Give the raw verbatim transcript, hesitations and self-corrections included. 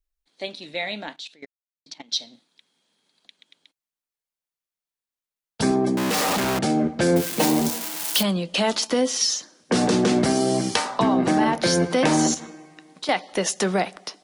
Thank you very much for your attention. Can you catch this? Or match this? Check this direct.